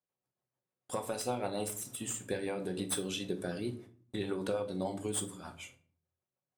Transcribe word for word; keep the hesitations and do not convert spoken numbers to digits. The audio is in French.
Professeur à l'Institut supérieur de liturgie de Paris, il est l'auteur de nombreux ouvrages.